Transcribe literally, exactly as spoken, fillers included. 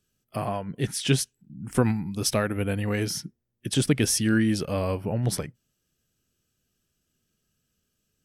Um, it's just from the start of it anyways, it's just like a series of almost like